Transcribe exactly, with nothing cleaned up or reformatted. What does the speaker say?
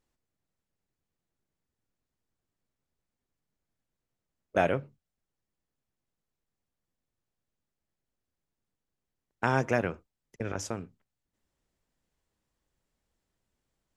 Claro. Ah, claro, tienes razón.